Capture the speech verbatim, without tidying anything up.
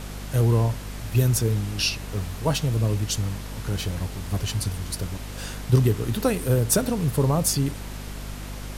euro więcej niż właśnie w analogicznym okresie roku dwa tysiące dwudziestego drugiego. I tutaj Centrum Informacji